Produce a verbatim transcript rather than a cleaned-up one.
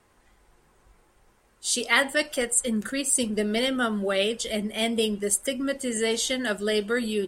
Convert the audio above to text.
She advocates increasing the minimum wage and ending the stigmatization of labor unions.